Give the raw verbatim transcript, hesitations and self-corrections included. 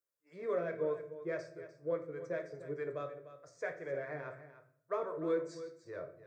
He and I both guessed one for the Texans within about a second and a half. Robert Woods. Yeah.